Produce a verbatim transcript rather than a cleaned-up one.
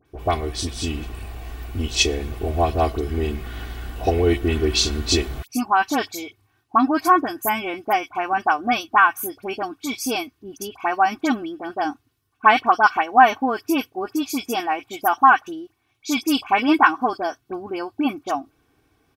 半个世纪以前文化大革命红卫兵的行径。新华社指，黄国昌等三人在台湾岛内大肆推动制宪以及台湾证明等等，还跑到海外或借国际事件来制造话题，是继台联党后的毒瘤变种。